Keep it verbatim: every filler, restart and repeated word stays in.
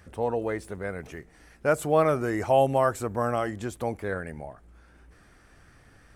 Total waste of energy. That's one of the hallmarks of burnout. You just don't care anymore.